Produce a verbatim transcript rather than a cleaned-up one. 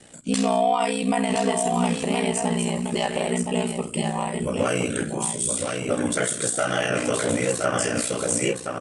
Y no hay manera de hacer una empresa ni de, de atraer empleos porque no hay. No hay recursos, no hay. Los muchachos que están allá en Estados Unidos están haciendo esto que sí.